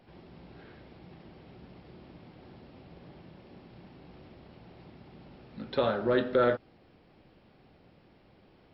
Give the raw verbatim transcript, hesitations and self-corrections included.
Tie it right back.